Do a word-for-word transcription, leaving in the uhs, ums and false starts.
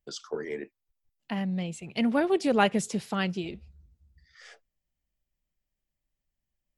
was created. Amazing. And where would you like us to find you?